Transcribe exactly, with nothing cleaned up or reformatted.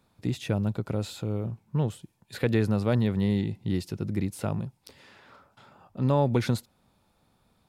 Тысяча, она как раз, ну, исходя из названия, в ней есть этот грид самый. Но большинство